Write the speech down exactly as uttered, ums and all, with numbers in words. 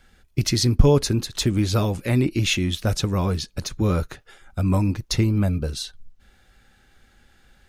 It is important to resolve any issues that arise at work among team members.